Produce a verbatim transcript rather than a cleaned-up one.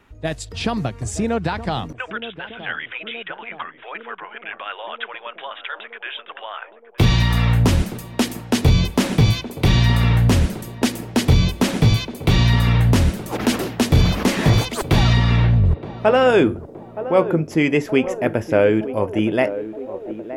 That's chumba casino dot com. No purchase necessary. V G W Group. Void where prohibited by law. twenty-one plus. Terms and conditions apply. Hello. Hello. Welcome to this week's episode of the Let